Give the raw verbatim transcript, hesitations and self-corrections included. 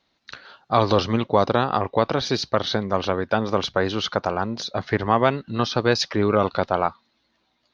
El dos mil quatre, el quatre sis per cent dels habitants dels Països Catalans afirmaven no saber escriure el català.